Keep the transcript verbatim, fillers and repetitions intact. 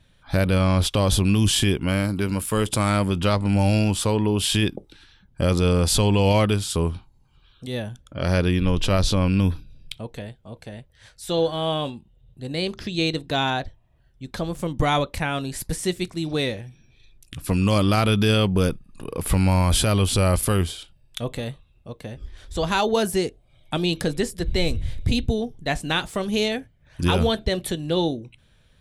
Had to uh, start some new shit, man. This is my first time ever dropping my own solo shit as a solo artist, so yeah, I had to, you know, try something new. Okay, okay. So, um, the name Creative God, you coming from Broward County, specifically where? From North Lauderdale, but from uh, Shallow Side first. Okay, okay. So how was it? I mean, because this is the thing. People that's not from here, yeah. I want them to know